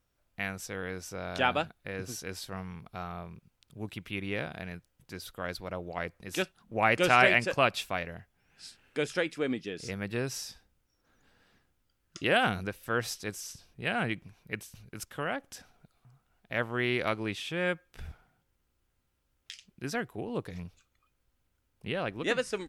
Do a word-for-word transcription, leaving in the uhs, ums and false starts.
answer is uh, Jabba. Is is from um, Wikipedia, and it describes what a white is. Just white tie and to, clutch fighter. Go straight to images. Images. Yeah, the first. It's yeah, it's it's correct. Every ugly ship. These are cool looking. Yeah, like look. Yeah, at, there's some